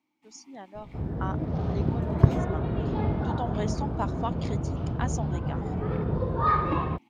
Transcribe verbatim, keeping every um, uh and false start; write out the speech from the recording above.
Aussi alors à l'écologisme, tout en restant parfois critique à son égard.